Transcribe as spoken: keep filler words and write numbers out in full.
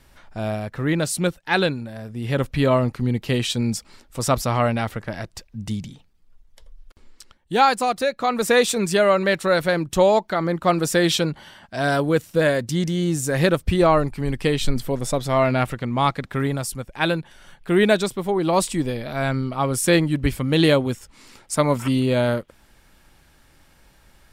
Uh, Karina Smith-Allen, uh, the head of P R and communications for Sub-Saharan Africa at D D. Yeah, it's our Tech Conversations here on Metro F M Talk. I'm in conversation uh, with uh, D D's uh, head of P R and communications for the Sub-Saharan African market, Karina Smith-Allen. Karina, just before we lost you there, um, I was saying you'd be familiar with some of the... Uh,